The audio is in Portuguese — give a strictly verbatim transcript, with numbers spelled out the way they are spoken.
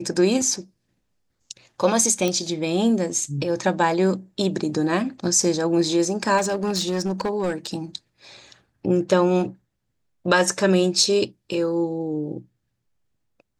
tudo isso, como assistente de vendas, eu trabalho híbrido, né? Ou seja, alguns dias em casa, alguns dias no coworking. Então, basicamente, eu